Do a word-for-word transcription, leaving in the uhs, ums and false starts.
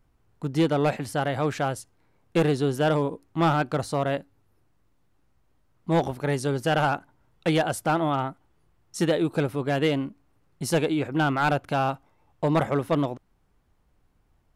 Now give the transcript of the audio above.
guddiyada loo xilsaaray hawshaas ee ra-iisul wasaaruhu maaha garsoore. mowqifka ra-iisul wasaaraha ayaa astaan u ah sida ay u kala fogaadeen isaga iyo xubnaha mucaaradka oo mar xulufo noqday.